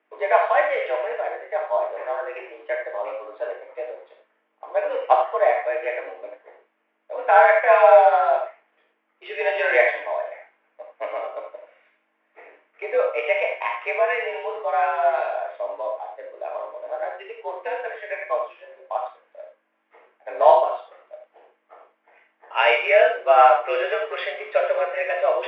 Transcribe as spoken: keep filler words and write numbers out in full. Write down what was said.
যেটা হয় যে যখনই বাইরে থেকে হয় তখন আমরা দেখি তিন চারটে ভালো প্রডিউসার এফেক্টেড হচ্ছে, আমরা কিন্তু ভাব করে একবার দিয়ে একটা মুভমেন্ট করি এবং তার একটা কিছুদিনের জন্য রিয়াকশন পাওয়া যায়, কিন্তু এটাকে একেবারে নির্মূল করা সম্ভব আছে বলে আমার মনে হয়। আর যদি করতে হয় তাহলে সেটাকে কনস্টিটিউশনকে পাস করতে হবে, একটা ল পাস করতে হবে। আইডিয়াস বা প্রযোজক প্রসেনজিৎ চট্টোপাধ্যায়ের কাছে অবশ্যই